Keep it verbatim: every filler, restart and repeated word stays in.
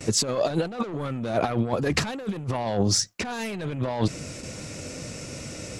So another one that I want that kind of involves, kind of involves